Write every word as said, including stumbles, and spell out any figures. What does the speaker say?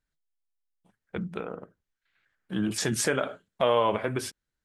بحب السلسلة، اه بحب